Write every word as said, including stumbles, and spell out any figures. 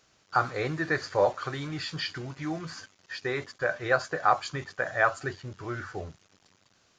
Am Ende des vorklinischen Studiums steht der erste Abschnitt der ärztlichen Prüfung.